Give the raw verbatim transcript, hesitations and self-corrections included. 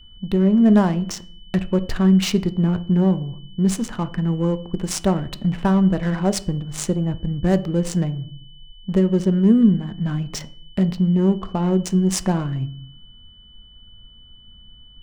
During the night, at what time she did not know, Missus Hockin awoke with a start and found that her husband was sitting up in bed listening. There was a moon that night, and no clouds in the sky.